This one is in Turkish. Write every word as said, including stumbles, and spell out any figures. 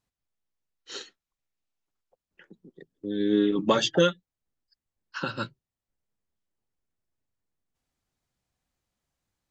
Ee, başka